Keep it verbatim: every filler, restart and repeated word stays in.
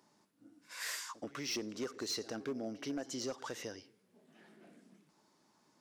En plus, j'aime dire que c'est un peu mon climatiseur préféré.